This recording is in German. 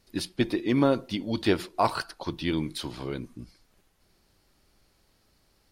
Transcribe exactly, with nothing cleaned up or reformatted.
ist bitte immer die U T F acht Kodierung zu verwenden.